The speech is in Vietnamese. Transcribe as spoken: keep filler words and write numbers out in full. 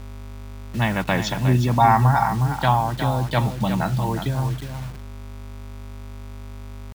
Này là tài sản riêng cho ba má ảnh, cho cho cho một mình ảnh thôi chứ